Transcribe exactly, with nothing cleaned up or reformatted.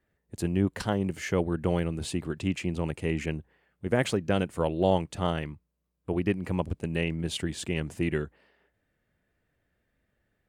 It's a new kind of show we're doing on the Secret Teachings on occasion. We've actually done it for a long time, but we didn't come up with the name Mystery Scam Theater.